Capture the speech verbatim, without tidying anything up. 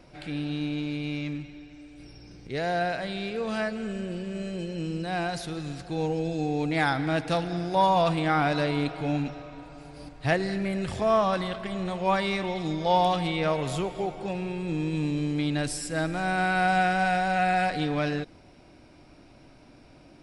يا أيها الناس اذكروا نعمة الله عليكم هل من خالق غير الله يرزقكم من السماء والأرض